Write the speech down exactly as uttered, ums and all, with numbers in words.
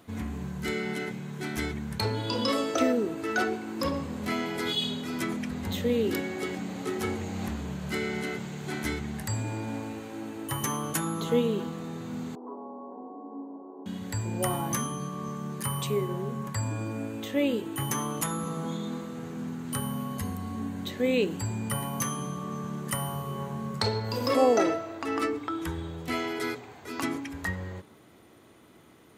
two, three, three, one, two, three, three, four,